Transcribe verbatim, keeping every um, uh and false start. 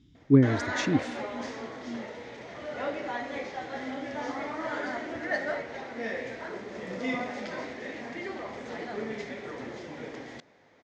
Where is the chief?